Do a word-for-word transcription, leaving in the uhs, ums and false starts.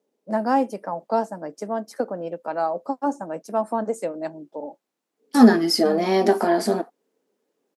長い時間お母さんが一番近くにいるから、お母さんが一番不安ですよね、本当。そうなんですよね。だからその